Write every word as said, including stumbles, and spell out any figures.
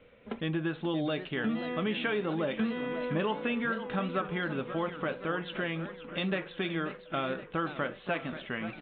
into this little lick here. Let me show you the lick. Middle finger comes up here to the fourth fret, third string. Index finger, uh, third fret, second string.